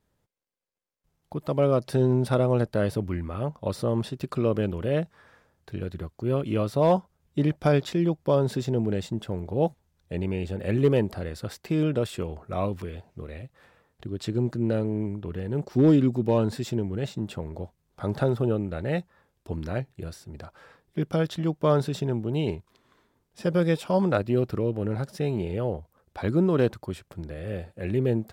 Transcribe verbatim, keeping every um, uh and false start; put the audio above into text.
꽃다발 같은 사랑을 했다 해서 물망, 어썸 시티클럽의 노래 들려드렸고요. 이어서 일팔칠육 번 쓰시는 분의 신청곡, 애니메이션 엘리멘탈에서 스틸 더 쇼, 라우브의 노래, 그리고 지금 끝난 노래는 구오일구 번 쓰시는 분의 신청곡, 방탄소년단의 봄날이었습니다. 일팔칠육 번 쓰시는 분이 새벽에 처음 라디오 들어보는 학생이에요. 밝은 노래 듣고 싶은데 엘리멘탈